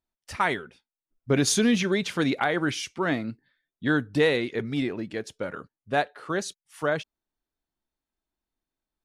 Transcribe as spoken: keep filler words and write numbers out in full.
tired. But as soon as you reach for the Irish Spring, your day immediately gets better. That crisp, fresh